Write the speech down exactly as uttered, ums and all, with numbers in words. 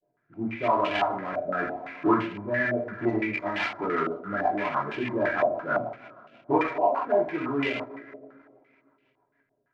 we saw what happened last night, which then getting after Matt Ryan. I think that helps them. But offensively,